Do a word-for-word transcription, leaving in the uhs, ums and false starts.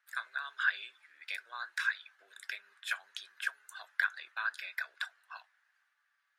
咁啱喺愉景灣堤畔徑撞見中學隔離班嘅舊同學。